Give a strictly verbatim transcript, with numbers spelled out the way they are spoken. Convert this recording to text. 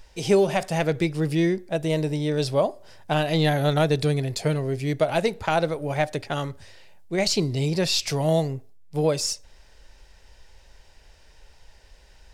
He'll have to have a big review at the end of the year as well. Uh, and, you know, I know they're doing an internal review, but I think part of it will have to come. We actually need a strong voice